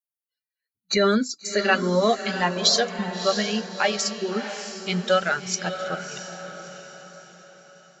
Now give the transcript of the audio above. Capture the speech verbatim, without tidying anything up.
Jones se graduó en la Bishop Montgomery High School en Torrance, California.